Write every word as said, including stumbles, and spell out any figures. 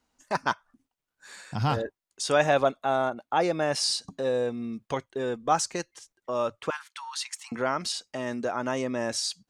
uh-huh. uh, so I have an, an I M S um, port, uh, basket, uh, twelve to sixteen grams, and an I M S